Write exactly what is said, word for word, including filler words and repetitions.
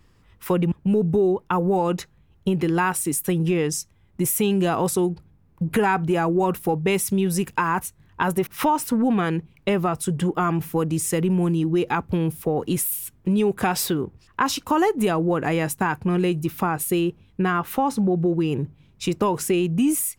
for the MOBO Award in the last sixteen years. The singer also grabbed the award for Best Music Art as the first woman ever to do am um, for the ceremony wey happen for East Newcastle. As she collect the award, Ayra Starr acknowledge the fact say na her first MOBO win. She talk say this